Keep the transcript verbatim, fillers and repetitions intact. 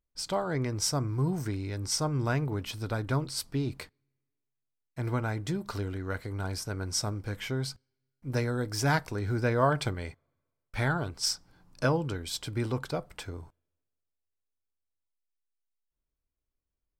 starring in some movie in some language that I don't speak. And when I do clearly recognize them in some pictures, they are exactly who they are to me, parents, elders to be looked up to.